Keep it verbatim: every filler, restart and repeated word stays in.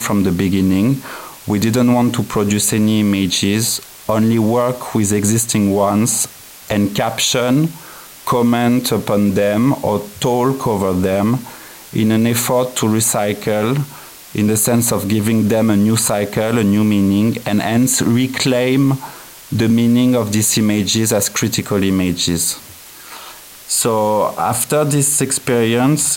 from the beginning. We didn't want to produce any images, only work with existing ones and caption, comment upon them or talk over them in an effort to recycle, in the sense of giving them a new cycle, a new meaning, and hence reclaim the meaning of these images as critical images. So after this experience,